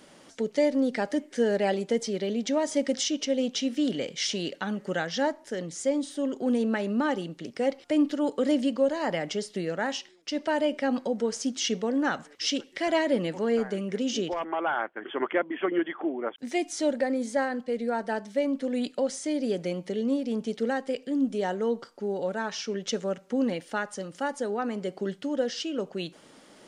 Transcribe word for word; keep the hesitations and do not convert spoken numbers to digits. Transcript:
puternic atât realității religioase cât și celei civile și a încurajat în sensul unei mai mari implicări pentru revigorarea acestui oraș ce pare cam obosit și bolnav și care are nevoie de îngrijiri. Veți organiza în perioada Adventului o serie de întâlniri intitulate În dialog cu orașul, ce vor pune față în față oameni de cultură și locuitori.